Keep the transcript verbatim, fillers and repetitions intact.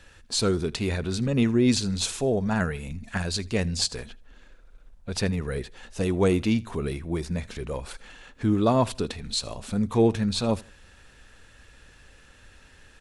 so that he had as many reasons for marrying as against it. At any rate, they weighed equally with Nekhlidov, who laughed at himself and called himself